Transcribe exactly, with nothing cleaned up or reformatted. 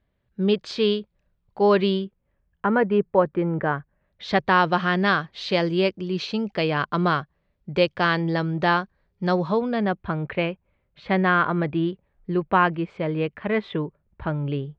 ꯃꯤꯠꯁꯤ, ꯀꯣꯔꯤ ꯑꯃꯗꯤ ꯄꯣꯇꯤꯟꯒ ꯁꯇꯥꯚꯥꯍꯅ ꯁꯦꯜꯌꯦꯛ ꯂꯤꯁꯤꯡ ꯀꯌꯥ ꯑꯃ ꯗꯦꯛꯀꯥꯟ ꯂꯝꯗ ꯅꯧꯍꯧꯅꯅ ꯐꯪꯈ꯭ꯔꯦ, ꯁꯅꯥ ꯑꯃꯗꯤ ꯂꯨꯄꯥꯒꯤ ꯁꯦꯜꯌꯦꯛ ꯈꯔꯁꯨ ꯐꯪꯂꯤ꯫